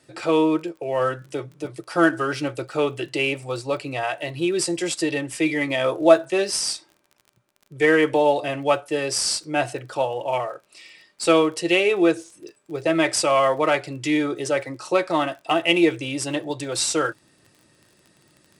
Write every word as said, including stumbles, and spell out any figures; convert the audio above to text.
code or the, the current version of the code that Dave was looking at, and he was interested in figuring out what this variable and what this method call are. So today with with M X R, what I can do is I can click on any of these and it will do a search.